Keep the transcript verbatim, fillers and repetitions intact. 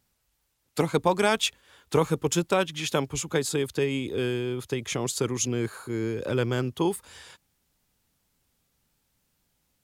trochę pograć, trochę poczytać, gdzieś tam poszukać sobie w tej, w tej książce różnych elementów.